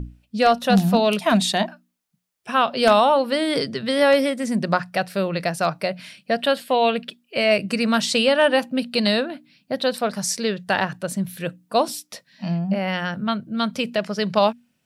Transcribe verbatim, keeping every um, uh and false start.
Jag tror att mm, folk... Kanske. Ja, och vi, vi har ju hittills inte backat för olika saker. Jag tror att folk eh, grimaserar rätt mycket nu. Jag tror att folk har slutat äta sin frukost. Mm. Eh, man, man tittar på sin partner